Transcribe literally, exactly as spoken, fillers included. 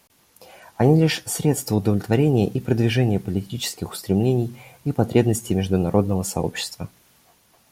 Они лишь средство удовлетворения и продвижения политических устремлений и потребностей международного сообщества.